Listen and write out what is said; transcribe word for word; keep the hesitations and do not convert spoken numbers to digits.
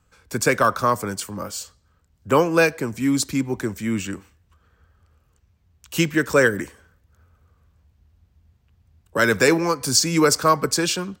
to take our confidence from us. Don't let confused people confuse you. Keep your clarity. Right? If they want to see you as competition,